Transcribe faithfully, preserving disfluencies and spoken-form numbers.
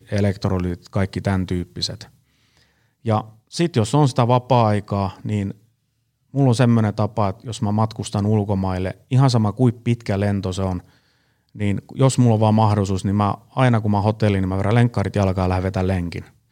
elektrolyytit, kaikki tämän tyyppiset. Ja sitten jos on sitä vapaa-aikaa, niin mulla on semmoinen tapa, että jos mä matkustan ulkomaille, ihan sama kuin pitkä lento se on, niin jos mulla on vaan mahdollisuus, niin mä aina kun mä hotellin, niin mä vedän lenkkarit jalkaan ja lähden vetän lenkin.